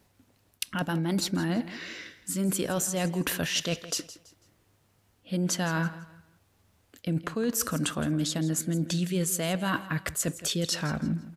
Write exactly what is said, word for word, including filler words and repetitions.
Aber manchmal sind sie auch sehr gut versteckt hinter Impulskontrollmechanismen, die wir selber akzeptiert haben.